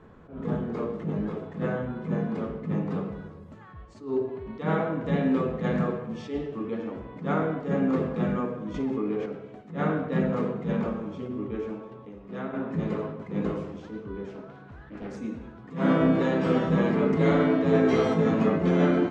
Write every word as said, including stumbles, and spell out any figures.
So down, down, up, down, up, you change progression. Down, down, up, down, up, you change progression. Down, down, up, down, up, you change progression. And down, down, up, down, up, you change progression. You can see down, down, up, down, up, down, down, up, down, up, down.